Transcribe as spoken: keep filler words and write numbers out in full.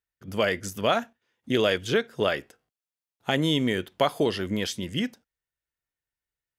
два икс два и LifeJack Lite. Они имеют похожий внешний вид,